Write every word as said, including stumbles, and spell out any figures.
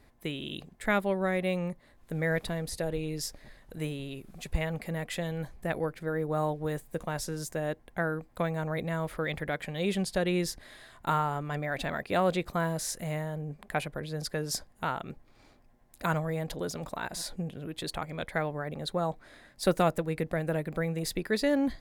the travel writing, the maritime studies, the Japan connection that worked very well with the classes that are going on right now for Introduction to Asian Studies, uh, my maritime archaeology class, and Kasia Parzynska's um, on Orientalism class, which is talking about travel writing as well. So thought that we could bring that I could bring these speakers in